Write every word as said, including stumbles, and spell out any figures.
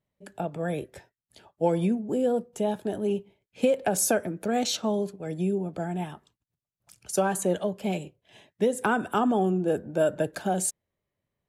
a break, or you will definitely hit a certain threshold where you will burn out. So I said, okay, this I'm I'm on the the the cusp